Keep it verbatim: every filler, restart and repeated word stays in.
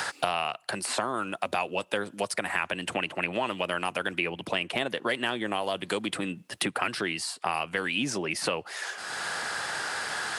uh, concern about what they're what's going to happen in twenty twenty-one and whether or not they're going to be able to play in Canada. Right now, you're not allowed to go between the two countries uh, very easily. So